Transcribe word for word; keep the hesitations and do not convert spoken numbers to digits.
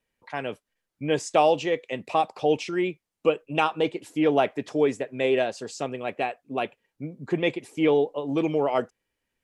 kind of nostalgic and pop culture-y, but not make it feel like the toys that made us or something like that, like could make it feel a little more art.